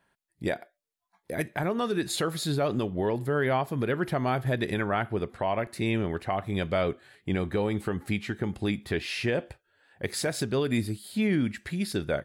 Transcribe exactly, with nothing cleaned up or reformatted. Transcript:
Yeah. I, I don't know that it surfaces out in the world very often, but every time I've had to interact with a product team and we're talking about, you know, going from feature complete to ship, accessibility is a huge piece of that